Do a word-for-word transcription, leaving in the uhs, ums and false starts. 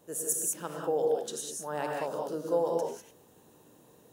this has become gold, which is why I call it blue gold.